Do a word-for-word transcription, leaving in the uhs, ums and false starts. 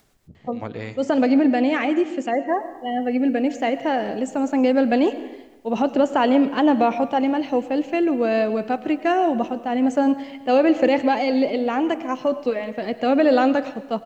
امال ايه؟ بص انا بجيب البانيه عادي في ساعتها، يعني انا بجيب البانيه في ساعتها لسه مثلا جايبه البانيه، وبحط بس عليه، انا بحط عليه ملح وفلفل و- وبابريكا، وبحط عليه مثلا توابل فراخ بقى اللي اللي عندك هحطه، يعني التوابل اللي عندك حطها.